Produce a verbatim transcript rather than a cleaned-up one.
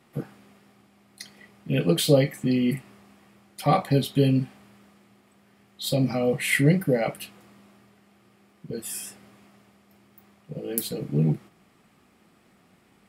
And it looks like the top has been somehow shrink wrapped with, well, there's a little